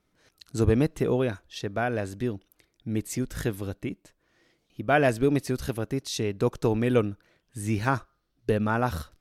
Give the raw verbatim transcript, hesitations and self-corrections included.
זו באמת תיאוריה שבאה להסביר מציאות חברתית. היא באה להסביר מציאות חברתית שדוקטור מלון זיהה במהלך